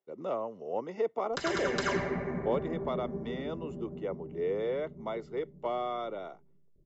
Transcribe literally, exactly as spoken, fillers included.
Não, o homem repara também. Pode reparar menos do que a mulher, mas repara.